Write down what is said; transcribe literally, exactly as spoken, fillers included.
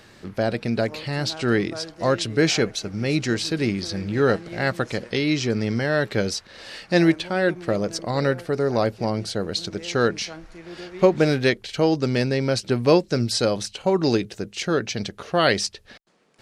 Vatican dicasteries, archbishops of major cities in Europe, Africa, Asia, and the Americas, and retired prelates honored for their lifelong service to the Church. Pope Benedict told the men they must devote themselves totally to the Church and to Christ.